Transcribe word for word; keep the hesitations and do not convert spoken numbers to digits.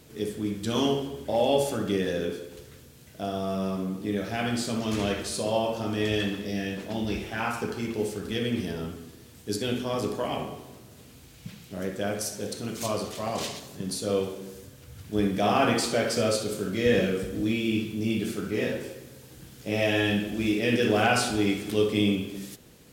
If we don't all forgive, um, you know, having someone like Saul come in and only half the people forgiving him is going to cause a problem. All right, that's that's going to cause a problem. And so when God expects us to forgive, we need to forgive. And we ended last week looking